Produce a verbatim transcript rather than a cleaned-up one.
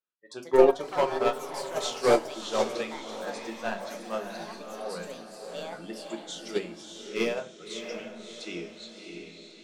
It had brought upon her a stroke resulting, as did that of Moses before it, a liquid stream, here a stream of tears.